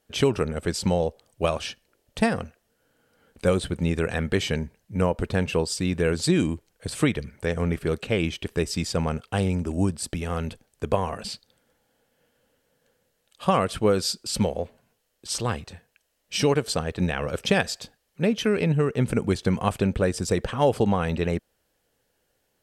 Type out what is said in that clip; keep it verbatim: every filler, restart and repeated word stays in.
children of his small Welsh town. Those with neither ambition nor potential see their zoo as freedom. They only feel caged if they see someone eyeing the woods beyond the bars. Hart was small, slight, short of sight and narrow of chest. Nature, in her infinite wisdom, often places a powerful mind in a